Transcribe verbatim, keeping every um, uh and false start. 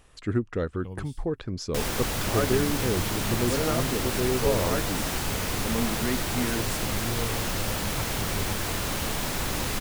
Mister Hoopdriver, Notice. comport himself up to the very edge of the most unbelievable ball. Among the great peers